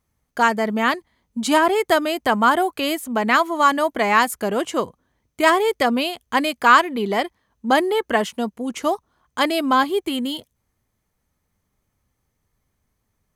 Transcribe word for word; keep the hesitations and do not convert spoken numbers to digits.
કા દરમિયાન, જ્યારે તમે તમારો કેસ બનાવવાનો પ્રયાસ કરો છો, ત્યારે તમે અને કાર ડીલર બંને પ્રશ્નો પૂછો અને માહિતીની